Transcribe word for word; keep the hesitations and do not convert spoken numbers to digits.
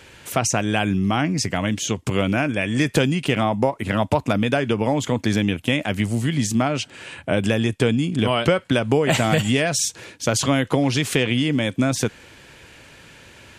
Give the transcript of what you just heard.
face à l'Allemagne. C'est quand même surprenant. La Lettonie qui, rembo- qui remporte la médaille de bronze contre les Américains. Avez-vous vu les images euh, de la Lettonie? Le ouais. peuple là-bas est en liesse. Ça sera un congé férié maintenant cette